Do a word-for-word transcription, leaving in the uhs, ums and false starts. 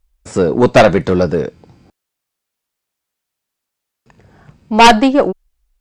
உத்தரவிட்டுள்ளது. மத்திய